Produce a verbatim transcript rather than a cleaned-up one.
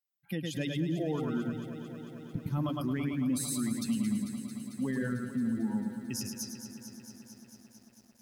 package that you ordered become a great mystery to you. Where in the world is it?